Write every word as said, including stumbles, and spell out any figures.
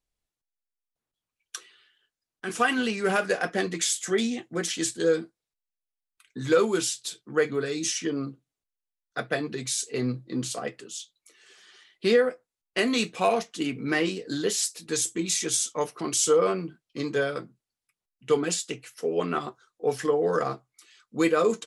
And finally, you have the Appendix three, which is the lowest regulation appendix in, in CITES. Here, any party may list the species of concern in the domestic fauna or flora without